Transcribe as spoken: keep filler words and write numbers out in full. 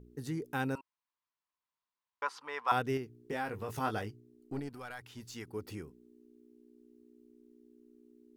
जी आनन्द कसमे वादे प्यार वफालाई उनीद्वारा खिचिएको थियो।